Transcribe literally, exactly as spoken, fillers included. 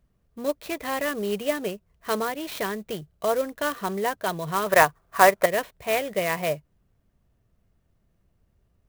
मुख्यधारा मीडिया में हमारी शांति और उनका हमला का मुहावरा हर तरफ फैल गया है।